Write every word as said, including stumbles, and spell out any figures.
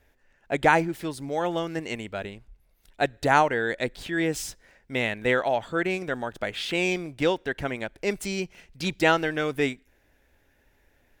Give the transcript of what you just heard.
a guy who feels more alone than anybody, a doubter, a curious man. They're all hurting. They're marked by shame, guilt. They're coming up empty. Deep down, they know they